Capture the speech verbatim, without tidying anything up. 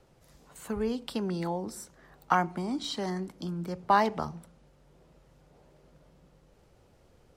Three camels are mentioned in the Bible.